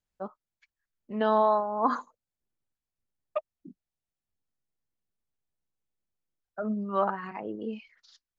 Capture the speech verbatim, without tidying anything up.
No, bye.